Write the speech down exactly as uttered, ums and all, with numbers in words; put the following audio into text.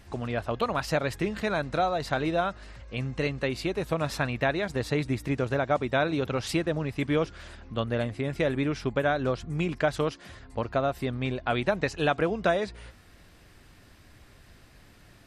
comunidad autónoma. Se restringe la entrada y salida en treinta y siete zonas sanitarias de seis distritos de la capital y otros siete municipios donde la incidencia del virus supera los mil casos por cada cien mil habitantes. La pregunta es